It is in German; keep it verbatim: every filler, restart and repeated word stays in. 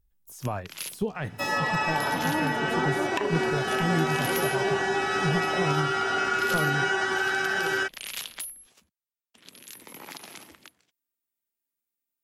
zwei zu eins. Ich habe